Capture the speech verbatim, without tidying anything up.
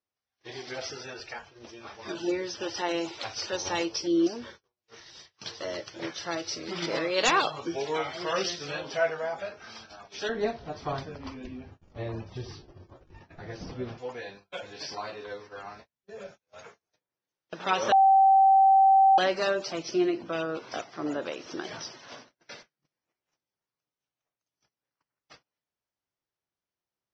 He dresses as Captain's uniform. Here's the Thai, the Thai team that will try to carry it out. Forward first and then try to wrap it? Sure, yeah, that's fine. And just, I guess, you can hold it in and just slide it over on it. The process Lego Titanic boat up from the basement.